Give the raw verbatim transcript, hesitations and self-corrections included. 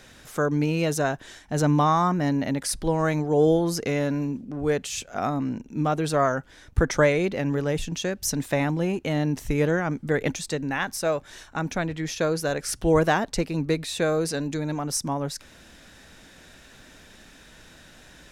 For me as a as a mom and, and exploring roles in which um, mothers are portrayed in relationships and family in theater, I'm very interested in that. So I'm trying to do shows that explore that, taking big shows and doing them on a smaller scale.